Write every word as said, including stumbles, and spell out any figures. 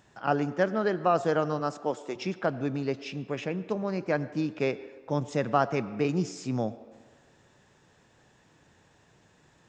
All'interno del vaso erano nascoste circa duemilacinquecento monete antiche conservate benissimo.